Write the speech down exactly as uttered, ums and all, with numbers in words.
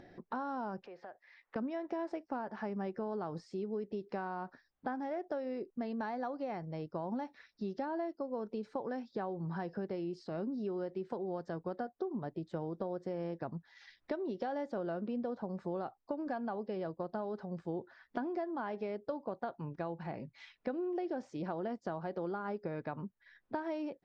啊，其實咁樣加息法係咪個樓市會跌㗎？但係咧，對未買樓嘅人嚟講咧，而家咧嗰個跌幅咧又唔係佢哋想要嘅跌幅喎，就覺得都唔係跌咗好多啫咁。咁而家咧就兩邊都痛苦啦，供緊樓嘅又覺得好痛苦，等緊買嘅都覺得唔夠平。咁呢個時候咧就喺度拉鋸咁。但係